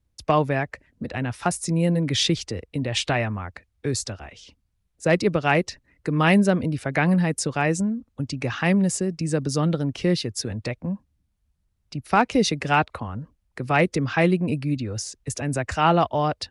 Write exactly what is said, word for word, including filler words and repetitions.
Das Bauwerk mit einer faszinierenden Geschichte in der Steiermark, Österreich. Seid ihr bereit, gemeinsam in die Vergangenheit zu reisen und die Geheimnisse dieser besonderen Kirche zu entdecken? Die Pfarrkirche Gradkorn, geweiht dem heiligen Egidius, ist ein sakraler Ort